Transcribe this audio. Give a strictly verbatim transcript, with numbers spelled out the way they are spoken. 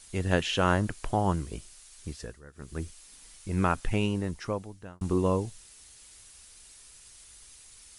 "It has shined upon me," he said reverently, "in my pain and trouble down below.